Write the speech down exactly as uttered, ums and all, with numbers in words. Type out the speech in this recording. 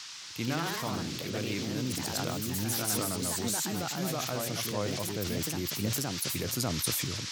Die Nachkommen der Überlebenden dieses Landes sind zueinander wussten und überall verstreut auf der Welt lebten, wieder zusammenzuführen.